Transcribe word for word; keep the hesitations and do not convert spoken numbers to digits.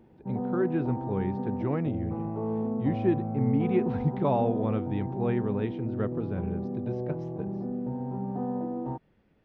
encourages employees to join a union, you should immediately call one of the employee relations representatives to discuss this.